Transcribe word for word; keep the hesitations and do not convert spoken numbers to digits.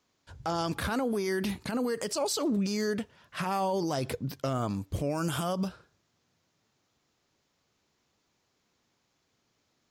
Um, kind of weird, kind of weird. It's also weird how like um, Pornhub